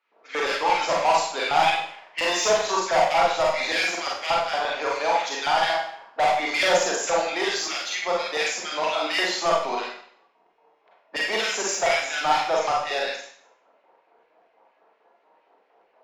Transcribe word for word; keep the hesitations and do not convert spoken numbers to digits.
vetores ao nosso plenário. Realizamos os trabalhos da vigésima quarta reunião ordinária da primeira sessão legislativa da décima nona legislatura. Devido à necessidade de análise das matérias